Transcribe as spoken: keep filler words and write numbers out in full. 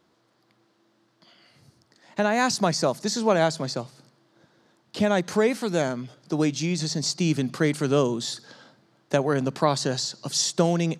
And I asked myself, this is what I asked myself. Can I pray for them the way Jesus and Stephen prayed for those that were in the process of stoning